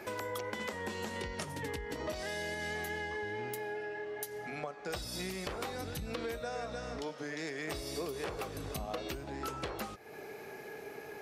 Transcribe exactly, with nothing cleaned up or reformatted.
මට හීනයක් වෙලා ඔබේ ඔය ආදරේ